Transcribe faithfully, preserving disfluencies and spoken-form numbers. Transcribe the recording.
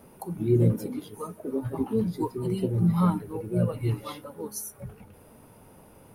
kubibagirwa ahubwo ari impano y'Abanyarwanda bose